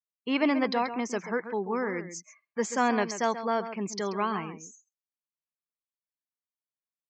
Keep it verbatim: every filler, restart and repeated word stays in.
Even in the darkness of hurtful words, the sun of self-love can still rise.